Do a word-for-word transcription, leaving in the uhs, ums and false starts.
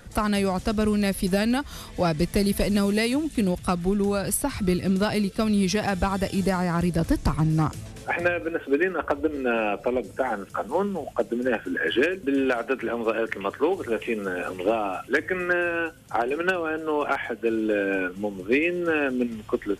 الطعن يعتبر نافذا، وبالتالي فإنه لا يمكن قبول سحب الإمضاء لكونه جاء بعد إيداع عريضة الطعن. احنا بالنسبه لنا قدمنا طلب طعن القانون وقدمناه في الاجال بالعدد الامضاءات المطلوب ثلاثين امضاء، لكن علمنا وانه احد الممضين من كتله